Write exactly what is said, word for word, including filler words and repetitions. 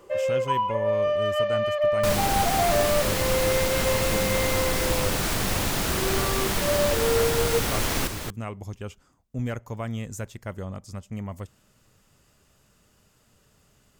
szerzej, bo zadałem też pytanie pozytywne albo chociaż umiarkowanie zaciekawiona, to znaczy nie ma właśnie